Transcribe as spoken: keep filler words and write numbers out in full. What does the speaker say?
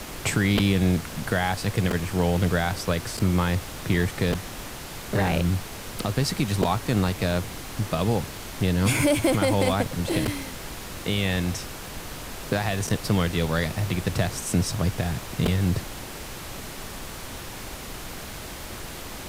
tree and grass. I could never just roll in the grass like some of my peers could. Right. Um, I was basically just locked in like a bubble, you know, my whole life. I'm just kidding. And I had a similar deal where I had to get the tests and stuff like that. And